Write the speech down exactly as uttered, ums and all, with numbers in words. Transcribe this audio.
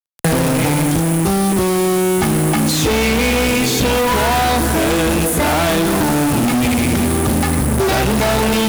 其实我很在乎你，难道你